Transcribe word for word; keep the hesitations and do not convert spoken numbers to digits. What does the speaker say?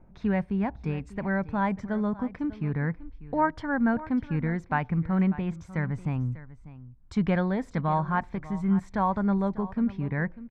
Q F E updates that were applied to the local computer or to remote computers by component-based servicing. To get a list of all hotfixes installed on the local computer,